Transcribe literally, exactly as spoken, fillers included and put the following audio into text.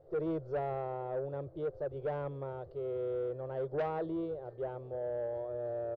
Caratterizza un'ampiezza di gamma che non ha eguali, abbiamo eh,